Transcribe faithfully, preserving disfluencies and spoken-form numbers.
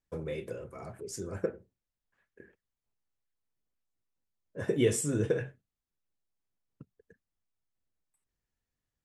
美德吧，不是吗？也是，